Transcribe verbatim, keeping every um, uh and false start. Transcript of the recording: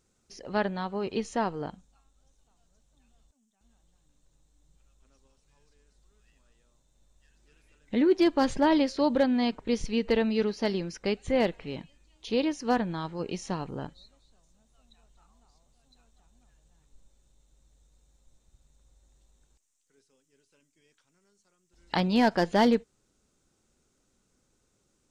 Вар나보 и Савла. Люди послали собранные к пресвитерам Иерусалимской церкви через Варнаву и Савла. Они оказали